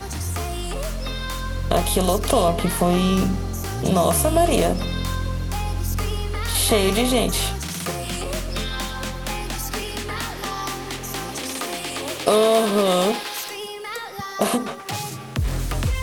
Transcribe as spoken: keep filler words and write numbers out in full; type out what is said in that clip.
Aqui lotou, aqui foi... Nossa Maria. Cheio de gente. Aham. Uhum.